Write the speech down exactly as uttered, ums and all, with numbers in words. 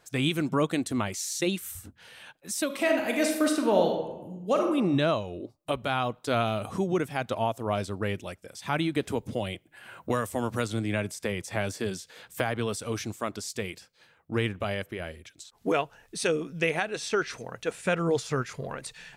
They even broke into my safe. So, Ken, I guess, first of all, what do we know about uh, who would have had to authorize a raid like this? How do you get to a point where a former president of the United States has his fabulous oceanfront estate raided by F B I agents? Well, so they had a search warrant, a federal search warrant.